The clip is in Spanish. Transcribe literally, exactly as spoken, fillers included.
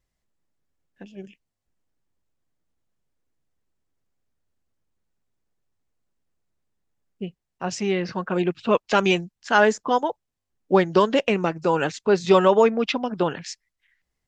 Terrible. Sí, así es, Juan Camilo. So- También, ¿sabes cómo? ¿O en dónde? En McDonald's. Pues yo no voy mucho a McDonald's,